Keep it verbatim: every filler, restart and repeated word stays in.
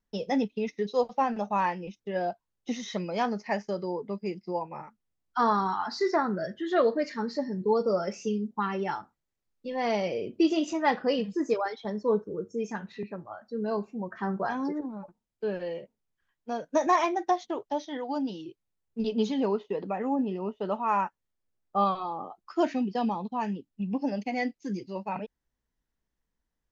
你那你平时做饭的话，你是就是什么样的菜色都都可以做吗？啊，是这样的，就是我会尝试很多的新花样，因为毕竟现在可以自己完全做主，自己想吃什么就没有父母看管这种。啊，对，那那那哎，那但是但是如果你你你是留学对吧？如果你留学的话，呃，课程比较忙的话，你你不可能天天自己做饭吧？